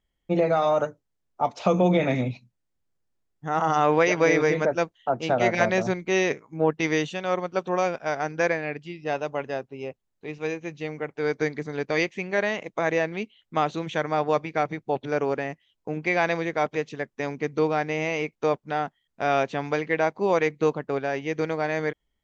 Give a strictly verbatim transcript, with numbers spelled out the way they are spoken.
मिलेगा और आप थकोगे नहीं। हाँ हाँ, वही क्या वही वही म्यूजिक मतलब अच्छा इनके रहता गाने था। सुन के मोटिवेशन और मतलब थोड़ा अ, अंदर एनर्जी ज्यादा बढ़ जाती है, तो इस वजह से जिम करते हुए तो इनके सुन लेता हूँ। एक सिंगर है एक हरियाणवी, मासूम शर्मा, वो अभी काफी पॉपुलर हो रहे हैं। उनके गाने मुझे काफी अच्छे लगते हैं। उनके दो गाने हैं, एक तो अपना अ, चंबल के डाकू और एक दो खटोला, ये दोनों गाने मेरे